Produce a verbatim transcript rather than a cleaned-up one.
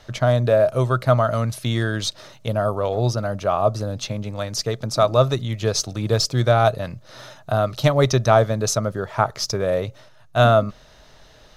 We're trying to overcome our own fears in our roles and our jobs in a changing landscape. And so I love that you just lead us through that, and um, can't wait to dive into some of your hacks today. Um,